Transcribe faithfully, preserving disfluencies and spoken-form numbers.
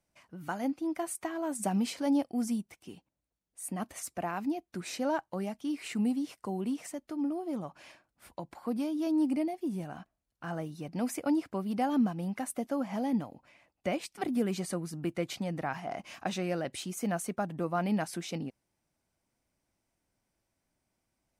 Valentýnka stála zamyšleně u zítky. Snad správně tušila, o jakých šumivých koulích se tu mluvilo. V obchodě je nikde neviděla, ale jednou si o nich povídala maminka s tetou Helenou. Též tvrdili, že jsou zbytečně drahé a že je lepší si nasypat do vany nasušený